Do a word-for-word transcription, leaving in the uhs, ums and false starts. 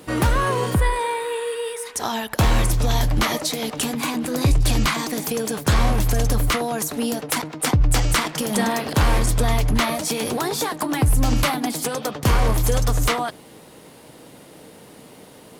Dark arts, black magic, can handle it, can have it. Feel the power, feel the force, we attack, tap, tap, tap it. Dark arts, black magic, one shot go maximum damage. Feel the power, feel the force.